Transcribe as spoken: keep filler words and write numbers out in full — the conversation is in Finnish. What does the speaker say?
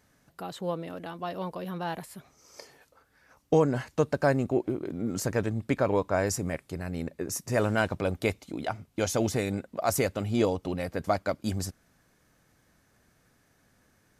huomioidaan vai onko ihan väärässä? On. Totta kai, niin kuin sä käytit pikaruokaa esimerkkinä, niin siellä on aika paljon ketjuja, joissa usein asiat on hioutuneet, että vaikka ihmiset